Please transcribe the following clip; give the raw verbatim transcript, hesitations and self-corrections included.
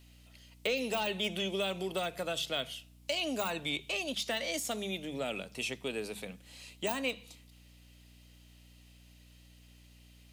En galbi duygular burada arkadaşlar. En galbi, en içten, en samimi duygularla. Teşekkür ederiz efendim. Yani